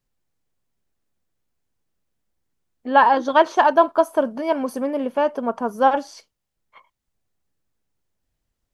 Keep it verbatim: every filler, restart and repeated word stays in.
لا، اشغال شقه ده مكسر الدنيا الموسمين اللي فاتوا، ما تهزرش.